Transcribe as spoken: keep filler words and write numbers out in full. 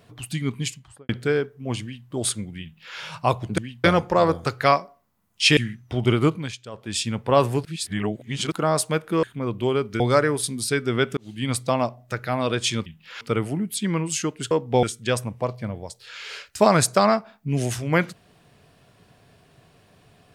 постигнат нищо последните, може би, осем години. Ако те направят да. така, че подредат нещата и си направят вътрешни логични, в крайна сметка да дойдат. България осемдесет и девета година стана така наречената революция, именно защото иска дясна партия на власт. Това не стана, но в момента